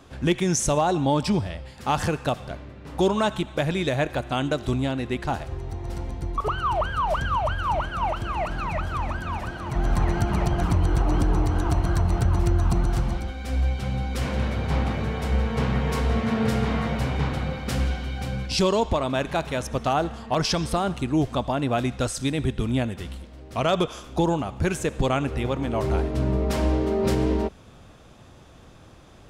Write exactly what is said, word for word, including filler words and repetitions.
लेकिन सवाल मौजूद है, आखिर कब तक? कोरोना की पहली लहर का तांडव दुनिया ने देखा है। यूरोप और अमेरिका के अस्पताल और शमशान की रूह कंपाने वाली तस्वीरें भी दुनिया ने देखी और अब कोरोना फिर से पुराने तेवर में लौटा है।